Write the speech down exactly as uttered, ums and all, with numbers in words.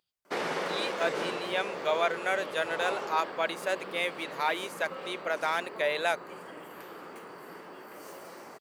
ई अधिनियम governor general आ परिषद केँ विधायी शक्ति प्रदान कयलक।